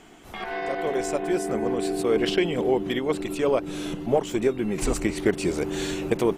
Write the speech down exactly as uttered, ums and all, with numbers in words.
Который, соответственно, выносит свое решение о перевозке тела в морг судебно-медицинской экспертизы. Это вот